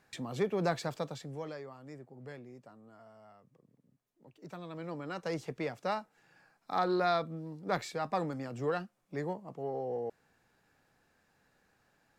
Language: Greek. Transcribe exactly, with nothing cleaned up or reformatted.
μαζί του. Εντάξει, αυτά τα συμβόλαια Ιωαννίδη Κουρμπέλη ήταν, ήταν αναμενόμενα, τα είχε πει αυτά. Αλλά εντάξει, θα πάρουμε μια τζούρα λίγο από...